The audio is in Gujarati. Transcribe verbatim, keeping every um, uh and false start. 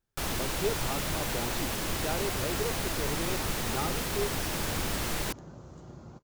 મધ્ય ભાગમાં પહોંચી ત્યારે ભયગ્રસ્ત ચહેરે નાવિકે